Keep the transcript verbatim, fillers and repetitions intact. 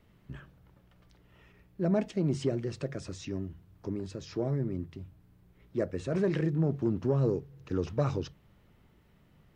No. La marcha inicial de esta casación comienza suavemente y a pesar del ritmo puntuado de los bajos